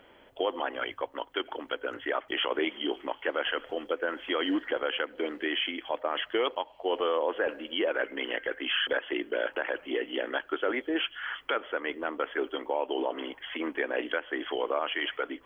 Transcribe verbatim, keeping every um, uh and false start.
kormányai kapnak több kompetenciát, és a régióknak kevesebb kompetencia jut, kevesebb döntési hatáskör, akkor az eddigi eredményeket is veszélybe teheti egy ilyen megközelítés. Persze még nem beszéltünk arról, ami szintén egy veszélyforrás, és pedig